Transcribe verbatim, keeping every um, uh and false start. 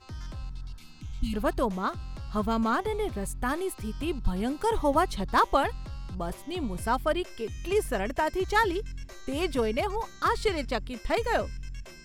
પર્વતોમાં હવામાન અને રસ્તાની સ્થિતિ ભયંકર હોવા છતાં પણ બસની મુસાફરી કેટલી સરળતાથી ચાલી તે જોઈને હું આશ્ચર્યચકિત થઈ ગયો!